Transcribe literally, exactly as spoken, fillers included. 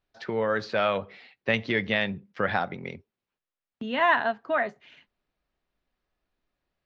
tour. So thank you again for having me. Yeah, of course.